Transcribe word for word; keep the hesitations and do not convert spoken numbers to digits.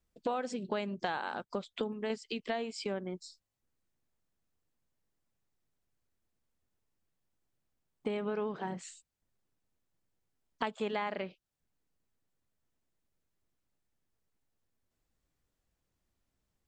Por cincuenta costumbres y tradiciones de brujas. Aquelarre.